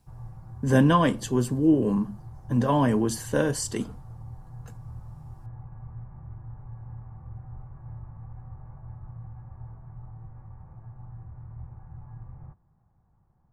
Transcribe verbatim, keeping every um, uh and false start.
The night was warm, and I was thirsty.